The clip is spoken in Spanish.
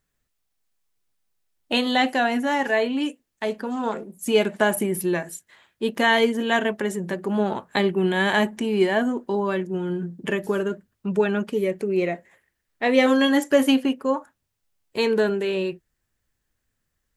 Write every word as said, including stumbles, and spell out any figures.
En la cabeza de Riley hay como ciertas islas y cada isla representa como alguna actividad o o algún recuerdo bueno que ella tuviera. Había uno en específico en donde